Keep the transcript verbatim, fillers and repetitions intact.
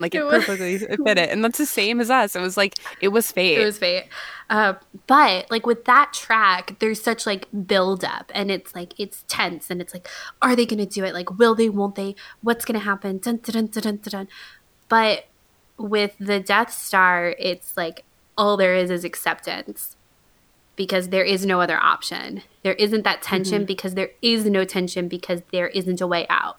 Like, it, it perfectly fit it. And that's the same as us. It was like, it was fate. It was fate. Uh, but, like, with that track, there's such, like, build-up. And it's, like, it's tense. And it's like, are they going to do it? Like, will they? Won't they? What's going to happen? Dun, dun, dun, dun, dun, dun. But with the Death Star, it's, like, all there is is acceptance. Because there is no other option. There isn't that tension mm-hmm. because there is no tension because there isn't a way out.